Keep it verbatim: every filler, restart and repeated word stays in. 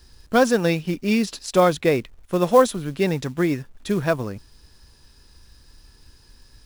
Presently he eased Star's gait, for the horse was beginning to breathe too heavily.